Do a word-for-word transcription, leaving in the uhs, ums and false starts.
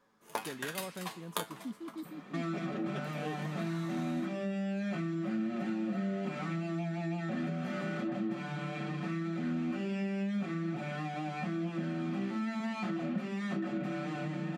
Der Lehrer wahrscheinlich die ganze Zeit.